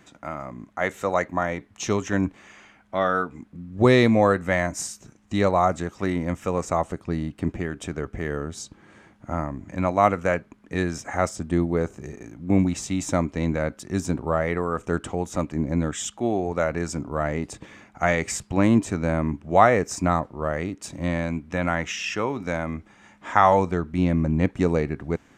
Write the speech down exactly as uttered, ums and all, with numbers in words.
Um, I feel like my children are way more advanced theologically and philosophically compared to their peers. Um, and a lot of that is has to do with when we see something that isn't right, or if they're told something in their school that isn't right, I explain to them why it's not right, and then I show them how they're being manipulated with.